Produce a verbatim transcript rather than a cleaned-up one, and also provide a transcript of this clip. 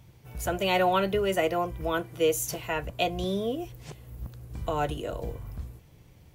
Something I don't want to do is I don't want this to have any audio.